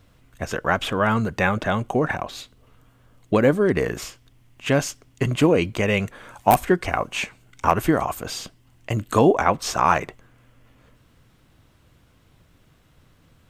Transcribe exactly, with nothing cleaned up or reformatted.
as it wraps around the downtown courthouse. Whatever it is, just enjoy getting off your couch, out of your office, and go outside.